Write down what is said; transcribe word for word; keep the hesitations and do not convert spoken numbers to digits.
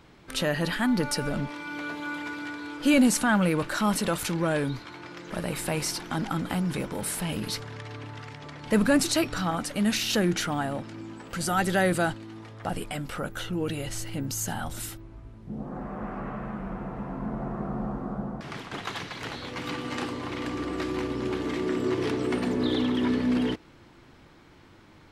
had handed to them. He and his family were carted off to Rome, where they faced an unenviable fate. They were going to take part in a show trial, presided over by the Emperor Claudius himself.